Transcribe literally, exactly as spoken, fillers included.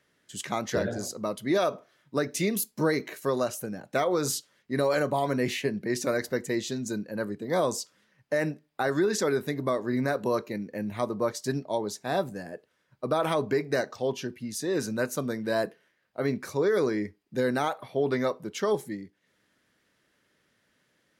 whose contract yeah. is about to be up, like teams break for less than that. That was, you know, an abomination based on expectations and, and everything else. And I really started to think about reading that book and, and how the Bucks didn't always have that, about how big that culture piece is. And that's something that, I mean, clearly they're not holding up the trophy.